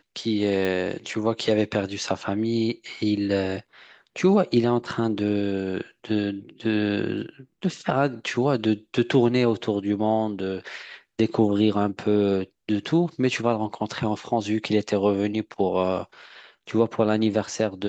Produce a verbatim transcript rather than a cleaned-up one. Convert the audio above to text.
qui, euh, tu vois, qui avait perdu sa famille. Et il, euh, tu vois, il est en train de, de, de, de faire, tu vois, de, de tourner autour du monde, de découvrir un peu de tout. Mais tu vas le rencontrer en France vu qu'il était revenu pour, euh, tu vois, pour l'anniversaire